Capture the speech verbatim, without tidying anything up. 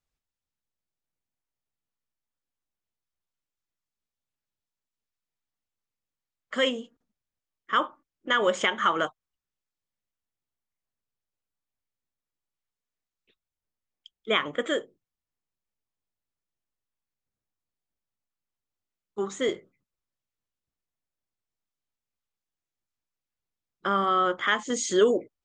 可以。好，那我想好了。两个字。不是。呃，它是食物。